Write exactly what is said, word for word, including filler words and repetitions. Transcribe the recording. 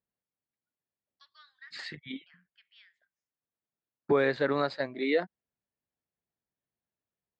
Sí, puede ser una sangría.